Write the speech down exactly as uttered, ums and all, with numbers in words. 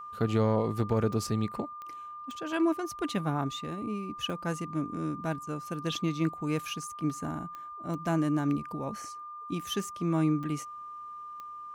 chodzi o wybory do sejmiku? Szczerze mówiąc, spodziewałam się i przy okazji bardzo serdecznie dziękuję wszystkim za oddany na mnie głos i wszystkim moim bliskim.